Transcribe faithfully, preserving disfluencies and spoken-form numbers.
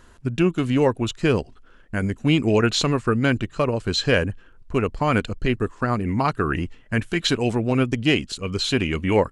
The Duke of York was killed, and the Queen ordered some of her men to cut off his head, put upon it a paper crown in mockery, and fix it over one of the gates of the city of York.